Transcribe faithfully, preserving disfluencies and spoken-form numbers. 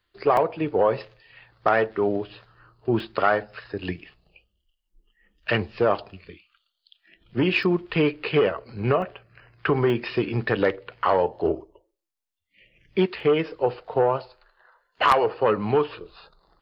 loudly voiced by those who strive the least. And certainly, we should take care not to make the intellect our goal. It has, of course, powerful muscles